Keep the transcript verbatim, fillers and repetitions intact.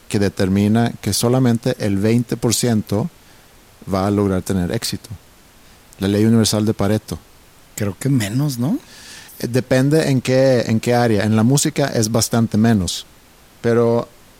que determina que solamente el veinte por ciento va a lograr tener éxito. La ley universal de Pareto. Creo que menos, ¿no? Depende en qué, en qué área. En la música es bastante menos. Pero